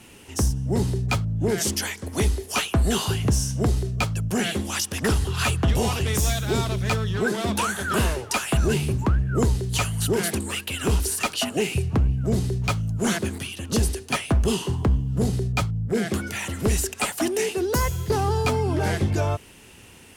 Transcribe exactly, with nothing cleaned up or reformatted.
Woo, woo. Distract with white noise. Woo. The brainwash become hype boys. You want to be let out of here, you're welcome to go. Dying late. You don't supposed to make it off Section eight. Robbing Peter just to pay ball. Prepare to risk everything.